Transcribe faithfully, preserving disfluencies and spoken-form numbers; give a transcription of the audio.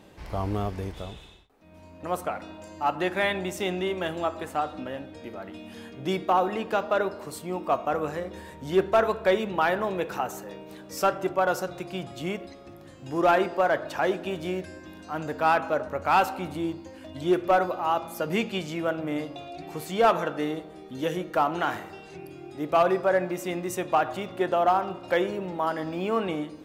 कामना आप देता हूँ। नमस्कार, आप देख रहे हैं एनबीसी हिंदी। मैं हूं आपके साथ मयंक तिवारी। दीपावली का पर्व खुशियों का पर्व है। ये पर्व कई मायनों में खास है। सत्य पर असत्य की जीत, बुराई पर अच्छाई की जीत, अंधकार पर प्रकाश की जीत। ये पर्व आप सभी की जीवन में खुशियां भर दे, यही कामना है। दीपावली पर एनबीसी हिंदी से बातचीत के दौरान कई माननीयों ने